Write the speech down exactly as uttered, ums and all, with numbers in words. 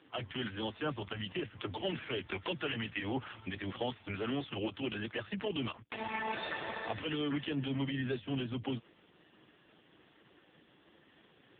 Actuels et anciens sont invités à cette grande fête. Quant à la météo, Météo France nous annonce le retour des éclaircies pour demain. Après le week-end de mobilisation des opposants,